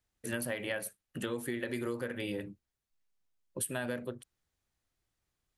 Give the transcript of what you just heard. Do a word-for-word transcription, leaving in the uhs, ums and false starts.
business ideas जो field अभी grow कर रही है, उसमें अगर कुछ